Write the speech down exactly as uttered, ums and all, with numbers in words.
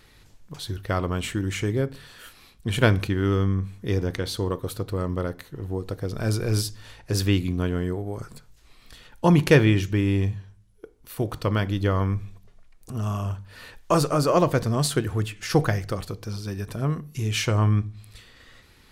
a szürke állomány sűrűséget, és rendkívül érdekes, szórakoztató emberek voltak. Ez, ez, ez, ez végig nagyon jó volt. Ami kevésbé fogta meg így a... a az, az alapvetően az, hogy, hogy sokáig tartott ez az egyetem, és, um,